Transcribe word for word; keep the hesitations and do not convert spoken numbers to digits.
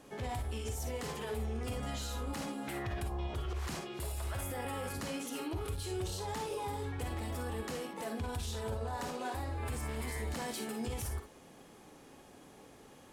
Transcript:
Я и с ветром не дышу. Постараюсь быть ему чужая, та, которой быть давно желала. Не смеюсь, не плачу, не скучаю.